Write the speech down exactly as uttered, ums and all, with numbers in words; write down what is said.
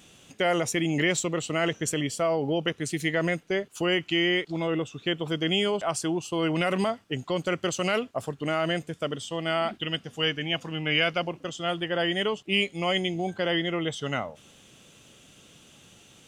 Al hacer ingreso personal especializado, G O P E específicamente, fue que uno de los sujetos detenidos hace uso de un arma en contra del personal. Afortunadamente esta persona actualmente fue detenida de forma inmediata por personal de Carabineros y no hay ningún carabinero lesionado.